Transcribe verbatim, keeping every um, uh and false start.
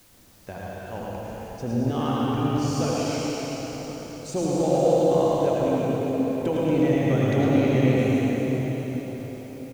That help to not be such so walled up that we don't need anybody, don't need anything.